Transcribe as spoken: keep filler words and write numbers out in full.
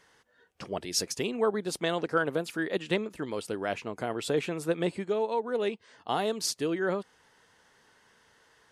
twenty sixteen, where we dismantle the current events for your edutainment through mostly rational conversations that make you go, oh really? I am still your host.